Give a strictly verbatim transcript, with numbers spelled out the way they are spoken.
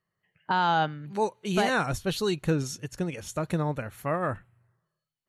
Um, well, yeah, but, especially because it's going to get stuck in all their fur.